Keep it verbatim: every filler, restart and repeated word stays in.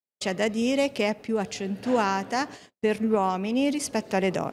C'è da dire che è più accentuata per gli uomini rispetto alle donne.